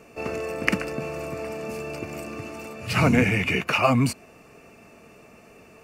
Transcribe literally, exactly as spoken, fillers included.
자네에게 감사.